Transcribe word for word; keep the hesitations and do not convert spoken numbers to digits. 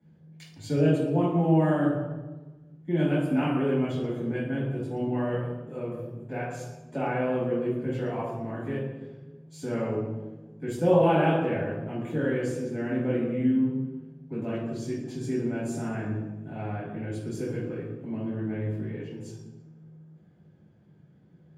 So that's one more, you know, that's not really much of a commitment. That's one more of that style of relief pitcher off the market. So there's still a lot out there. I'm curious, is there anybody you would like to see to see the Mets sign, uh, you know, specifically among the remaining free agents?